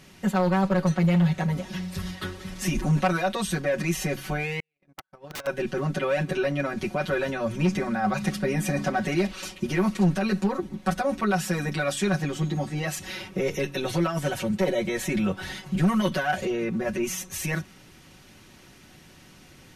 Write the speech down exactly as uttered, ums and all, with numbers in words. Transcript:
Gracias, abogada, por acompañarnos esta mañana. Sí, un par de datos. Beatriz fue embajadora del Perú ante la O E A entre el año noventa y cuatro y el año dos mil, tiene una vasta experiencia en esta materia y queremos preguntarle por, partamos por las eh, declaraciones de los últimos días eh, en los dos lados de la frontera, hay que decirlo. Y uno nota, eh, Beatriz, cierto